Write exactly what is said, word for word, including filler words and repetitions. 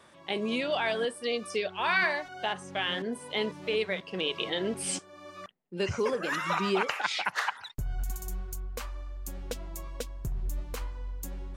and you are listening to our best friends and favorite comedians, the Cooligans, bitch.